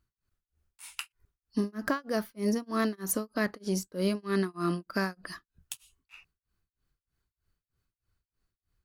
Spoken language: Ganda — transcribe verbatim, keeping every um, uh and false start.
Mu maka gaffe nze mwana asooka ate Kizito ye mwana wa mukaaga.